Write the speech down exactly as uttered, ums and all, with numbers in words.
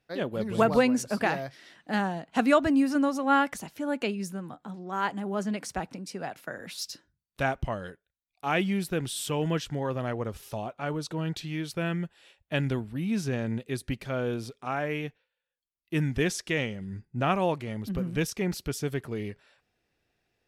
Right? Yeah, web wings. Web wings. Okay. Yeah. Uh, have you all been using those a lot? Because I feel like I use them a lot, and I wasn't expecting to at first. That part. I use them so much more than I would have thought I was going to use them. And the reason is because I, in this game, not all games, mm-hmm. but this game specifically,